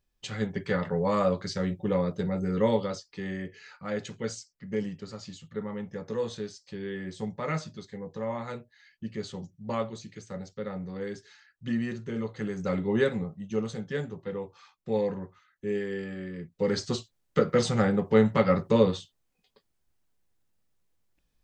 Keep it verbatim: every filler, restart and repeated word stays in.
mucha gente que ha robado, que se ha vinculado a temas de drogas, que ha hecho pues delitos así supremamente atroces, que son parásitos, que no trabajan y que son vagos y que están esperando es vivir de lo que les da el gobierno. Y yo los entiendo, pero por, eh, por estos pe- personajes no pueden pagar todos.